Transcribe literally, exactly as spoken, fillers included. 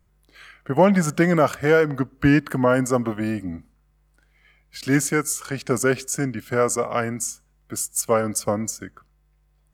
Wir wollen diese Dinge nachher im Gebet gemeinsam bewegen. Ich lese jetzt Richter sechzehn, die Verse eins bis zweiundzwanzig.